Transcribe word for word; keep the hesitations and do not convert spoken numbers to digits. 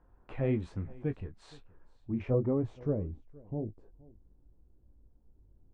caves and thickets, we shall go astray. Halt!